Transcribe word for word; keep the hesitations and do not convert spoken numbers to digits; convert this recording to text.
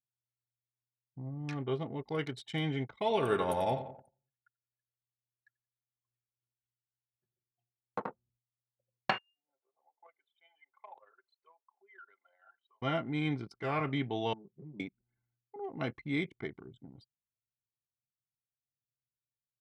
Mm, it doesn't look like it's changing color at all. That means it's got to be below eight. I wonder what my pH paper is going to say.